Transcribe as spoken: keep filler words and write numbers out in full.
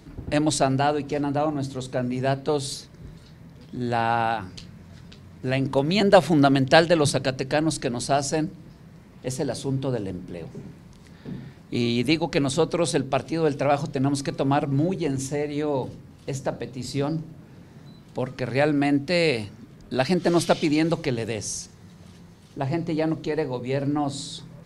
hemos andado y que han andado nuestros candidatos, la, la encomienda fundamental de los zacatecanos que nos hacen es el asunto del empleo. Y digo que nosotros, el Partido del Trabajo, tenemos que tomar muy en serio esta petición, porque realmente la gente no está pidiendo que le des. La gente ya no quiere gobiernos